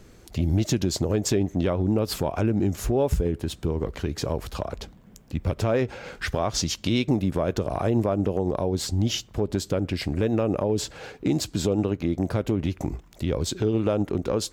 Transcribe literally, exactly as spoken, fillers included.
die Mitte des neunzehnten Jahrhunderts vor allem im Vorfeld des Bürgerkriegs auftrat. Die Partei sprach sich gegen die weitere Einwanderung aus nicht-protestantischen Ländern aus, insbesondere gegen Katholiken, die aus Irland und aus